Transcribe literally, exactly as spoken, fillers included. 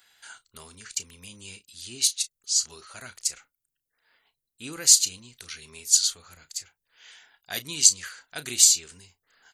но у них, тем не менее, есть свой характер. И у растений тоже имеется свой характер. Одни из них агрессивны,